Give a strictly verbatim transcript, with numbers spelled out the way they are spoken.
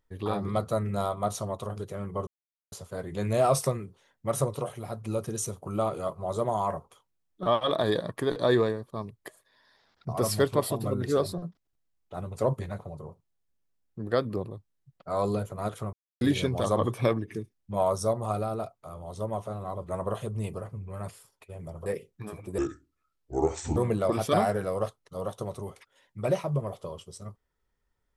جامد. عامة مرسى مطروح بتعمل برضه سفاري، لأن هي أصلا مرسى مطروح لحد دلوقتي لسه كلها يعني معظمها عرب. اه لا هي كده، ايوه ايوه فاهمك. انت عرب سافرت مطروح مرسى هم مطروح قبل اللي كده سايقين. اصلا؟ أنا متربي هناك في مطروح. بجد والله. اه والله، فأنا عارف أنا ليش هي انت على الحوار معظمها. ده قبل كده؟ معظمها لا لا معظمها فعلا عرب. ده أنا بروح يا ابني، بروح من وأنا في كام، أنا ابتدائي في ابتدائي. بروح في يوم لو كل حتى سنه. عارف، لو رحت لو رحت مطروح بقالي حبة ما رحتهاش، بس أنا